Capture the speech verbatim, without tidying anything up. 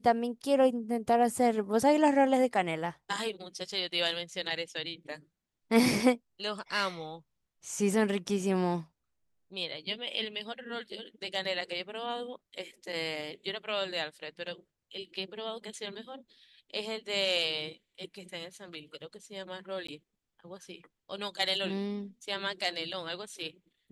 también quiero intentar hacer, ¿vos sabés los roles de canela? Ay, muchacha, yo te iba a mencionar eso ahorita. Los amo. Sí, son riquísimos. Mira, yo me, el mejor rol yo- de canela que yo he probado, este, yo no he probado el de Alfred, pero el que he probado que ha sido el mejor es el de el que está en el Sambil, creo que se llama Rolly, algo así. O no, Canelol, Mm, se llama Canelón, algo así.